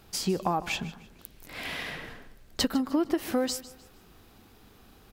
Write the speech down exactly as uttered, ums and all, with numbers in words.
C option. To conclude the first